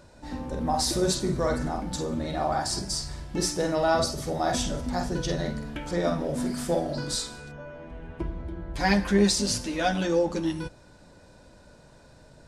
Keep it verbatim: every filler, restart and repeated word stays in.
They must first be broken up into amino acids. This then allows the formation of pathogenic pleomorphic forms. Pancreas is the only organ in